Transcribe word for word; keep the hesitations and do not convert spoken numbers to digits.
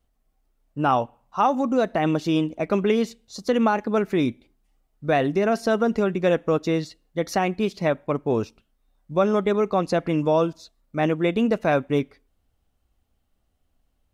Now, how would a time machine accomplish such a remarkable feat? Well, there are several theoretical approaches that scientists have proposed. One notable concept involves manipulating the fabric